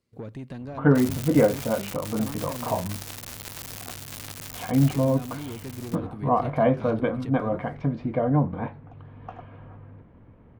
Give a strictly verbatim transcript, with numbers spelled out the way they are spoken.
Query video search dot ubuntu dot com. Changelogs. Right, okay, so there's a bit of network activity going on there.